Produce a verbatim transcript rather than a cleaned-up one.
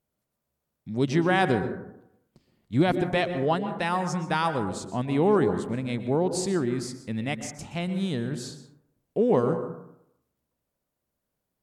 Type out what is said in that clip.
Would you rather? You have to bet one thousand dollars on the Orioles winning a World Series in the next ten years, or